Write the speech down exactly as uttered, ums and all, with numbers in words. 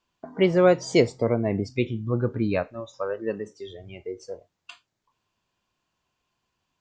призывает все стороны обеспечить благоприятные условия для достижения этой цели.